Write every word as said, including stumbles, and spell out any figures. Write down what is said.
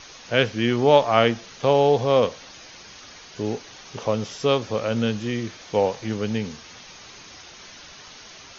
As before, I told her to conserve her energy for evening.